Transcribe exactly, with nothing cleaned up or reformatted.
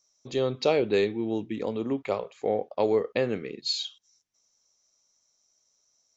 The entire day we will be on the lookout for our enemies.